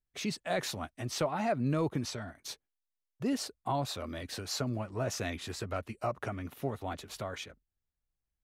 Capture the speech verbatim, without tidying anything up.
She's excellent, and so I have no concerns. This also makes us somewhat less anxious about the upcoming fourth launch of Starship.